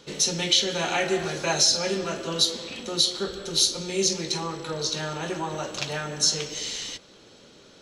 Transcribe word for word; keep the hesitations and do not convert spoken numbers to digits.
to make sure that I did my best. So I didn't let those, those, those amazingly talented girls down. I didn't want to let them down and say,